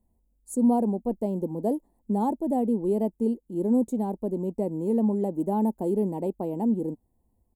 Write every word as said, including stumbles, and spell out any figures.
சுமார் முப்பத்தைந்து முதல் நாற்பது அடி உயரத்தில் இருநூற்றி நாற்பது மீட்டர் நீளமுள்ள விதான கயிறு நடைப்பயணம் இருந்தது.